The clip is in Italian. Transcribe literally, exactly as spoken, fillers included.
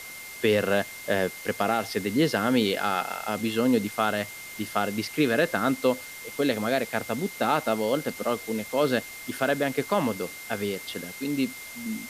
per eh, prepararsi a degli esami ha, ha bisogno di fare, di fare, di scrivere tanto, e quelle che magari è carta buttata a volte, però alcune cose gli farebbe anche comodo avercela. Quindi mh,